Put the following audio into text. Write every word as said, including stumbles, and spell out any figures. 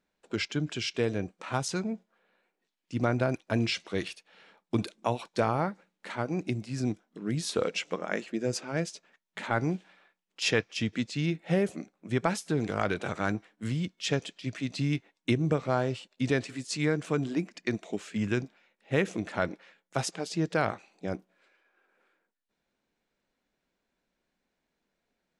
bestimmte Stellen passen, die man dann anspricht. Und auch da kann in diesem Research-Bereich, wie das heißt, kann ChatGPT helfen. Wir basteln gerade daran, wie ChatGPT im Bereich Identifizieren von LinkedIn-Profilen helfen kann. Was passiert da, Jan?